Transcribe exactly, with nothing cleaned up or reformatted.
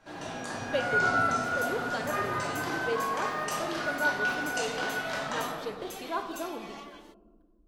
పెట్టుబడి సంస్థలు కనబడిన ఫీజులు పేరున విపరీతంగా వసూలు చేయడం నాకు చెడ్డ చిరాకుగా ఉంది.